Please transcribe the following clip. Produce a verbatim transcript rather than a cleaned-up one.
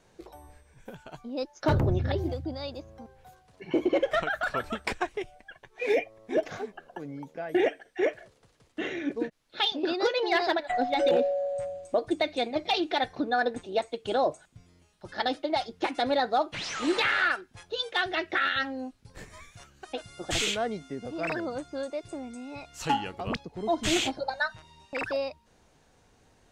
え、かっこにかいひどくないですか？かっこにかいかっこにかいはい、ここで皆様にお知らせです。僕たちは仲いいからこんな悪口やってるけど、他の人には言っちゃダメだぞ。いいじゃん！キンカンカンカン！はい、ここだけ。何言ってるか分かんない。今放送ですよね。最悪だ。あ、もっと殺す。お、いい放送だな。最低。